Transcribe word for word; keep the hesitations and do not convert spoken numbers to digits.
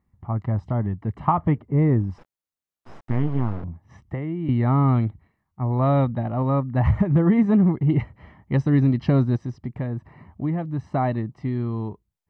podcast started. The topic is stay young. Stay young. I love that. I love that. The reason we, I guess the reason we chose this is because we have decided to